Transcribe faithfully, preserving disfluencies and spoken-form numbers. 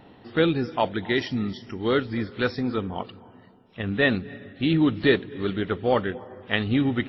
fulfilled his obligations towards these blessings or not. And then he who did will be rewarded, and he who became